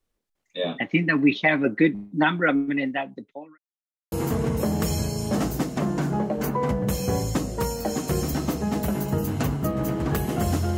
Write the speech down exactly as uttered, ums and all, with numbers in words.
Yeah. I think that we have a good number. I mean, in that the poll.